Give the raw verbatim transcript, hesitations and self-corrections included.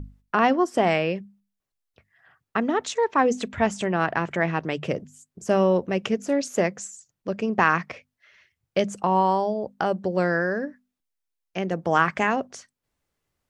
I will say, I'm not sure if I was depressed or not after I had my kids. So my kids are six. Looking back, it's all a blur and a blackout.